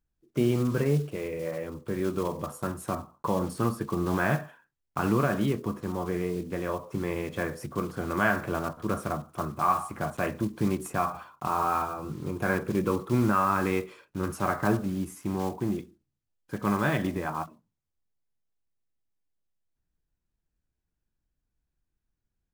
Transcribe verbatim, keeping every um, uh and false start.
settembre, che è un periodo abbastanza consono secondo me, allora lì potremo avere delle ottime, cioè sicur- secondo me anche la natura sarà fantastica, sai, tutto inizia a entrare nel periodo autunnale, non sarà caldissimo, quindi secondo me è l'ideale.